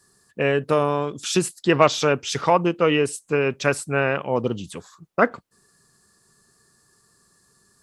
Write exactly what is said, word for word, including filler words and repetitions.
to wszystkie wasze przychody to jest czesne od rodziców, tak?